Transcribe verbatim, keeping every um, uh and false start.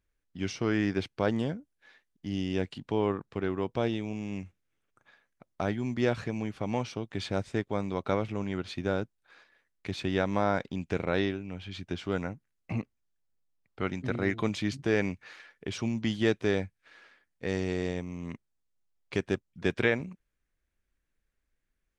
Yo soy de España y aquí por, por Europa hay un, hay un viaje muy famoso que se hace cuando acabas la universidad, que se llama Interrail, no sé si te suena, pero el Interrail Mm, consiste en, es un billete em, que te, de tren